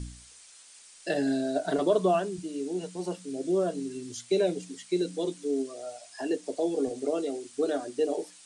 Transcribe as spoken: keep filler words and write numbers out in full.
آه، أنا برضو عندي وجهة نظر في الموضوع، إن المشكلة مش مشكلة برضو آه، هل التطور العمراني أو البنى عندنا أفق